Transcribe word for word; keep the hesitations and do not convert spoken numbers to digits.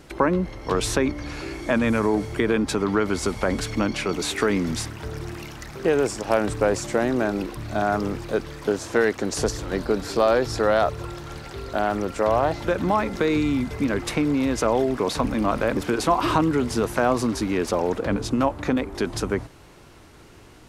spring or a seep, and then it'll get into the rivers of Banks Peninsula, the streams. Yeah, this is the Holmes Bay stream, and um, it is very consistently good flow throughout um, the dry. That might be, you know, ten years old or something like that, but it's not hundreds of thousands of years old, and it's not connected to the